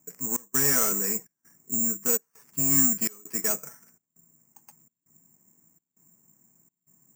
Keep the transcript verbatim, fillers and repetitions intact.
rarely in the studio together.